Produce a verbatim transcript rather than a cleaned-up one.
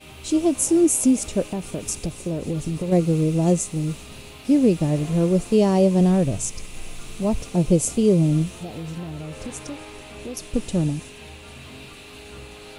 She had soon ceased her efforts to flirt with Gregory Leslie. He regarded her with the eye of an artist. What of his feeling that was not artistic was paternal.